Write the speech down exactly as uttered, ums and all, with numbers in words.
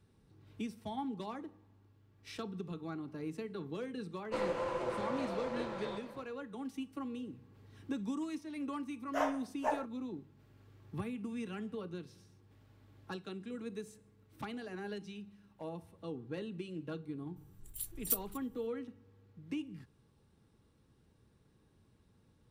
Is form God? Shabd Bhagwan hota hai. He said the word is God and form is word will, will live forever. Don't seek from me. The Guru is telling don't seek from me, you seek your Guru. Why do we run to others? I'll conclude with this final analogy of a well being dug, you know. It's often told, dig.